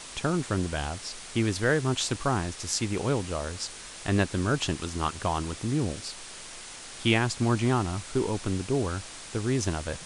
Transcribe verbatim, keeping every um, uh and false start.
turned from the baths, he was very much surprised to see the oil jars, and that the merchant was not gone with the mules. He asked Morgiana, who opened the door, the reason of it,